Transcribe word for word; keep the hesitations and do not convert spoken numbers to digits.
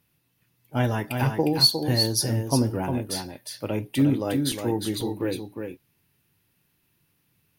I like I apples, like apples, pears, and pomegranate, pomegranate, but I do but I like do strawberries, like strawberries or grape. Or grape.